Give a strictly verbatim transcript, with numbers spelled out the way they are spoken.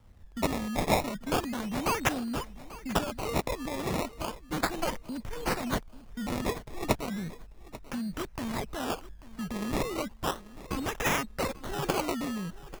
কিন্তু তারপর